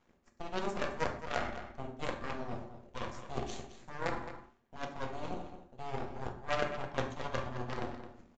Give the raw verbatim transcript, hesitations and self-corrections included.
Students have worked hard to get on that stage show, not only they work hard to control the environment.